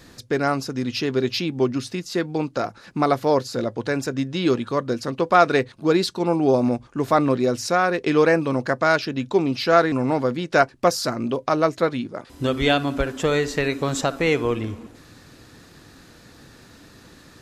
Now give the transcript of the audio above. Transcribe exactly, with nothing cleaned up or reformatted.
speranza di ricevere cibo, giustizia e bontà, ma la forza e la potenza di Dio, ricorda il Santo Padre, guariscono l'uomo, lo fanno rialzare e lo rendono capace di cominciare una nuova vita passando all'altra riva. Dobbiamo perciò essere consapevoli